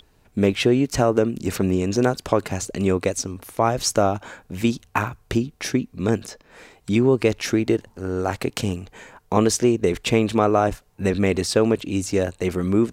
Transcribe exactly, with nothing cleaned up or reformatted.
Make sure you tell them you're from the Ins and Outs podcast and you'll get some five-star V I P treatment. You will get treated like a king. Honestly, they've changed my life. They've made it so much easier. They've removed